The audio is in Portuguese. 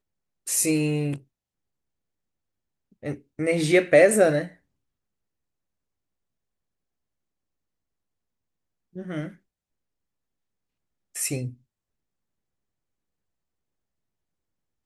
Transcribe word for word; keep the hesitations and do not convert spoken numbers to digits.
Sim, en- energia pesa, né? Uhum. Sim.